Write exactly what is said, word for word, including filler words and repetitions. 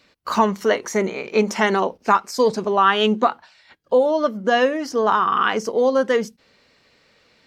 conflicts and internal, that sort of lying. But all of those lies, all of those